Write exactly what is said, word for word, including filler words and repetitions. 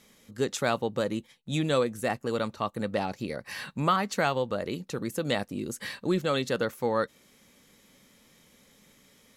good travel buddy, you know exactly what I'm talking about here. My travel buddy, Teresa Matthews, we've known each other for